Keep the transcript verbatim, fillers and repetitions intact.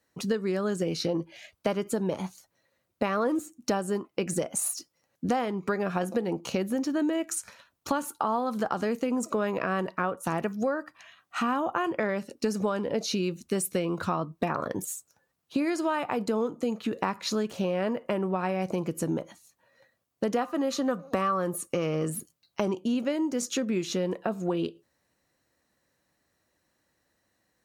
to the realization that it's a myth. Balance doesn't exist. Then bring a husband and kids into the mix, plus all of the other things going on outside of work. How on earth does one achieve this thing called balance? Here's why I don't think you actually can and why I think it's a myth. The definition of balance is an even distribution of weight